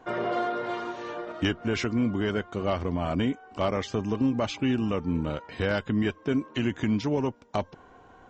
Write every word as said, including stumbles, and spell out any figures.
Epleşigin bu gedekki gahrymany garaşsyzlygyň başky ýyllarynda häkimiýetden ilkinji bolup ap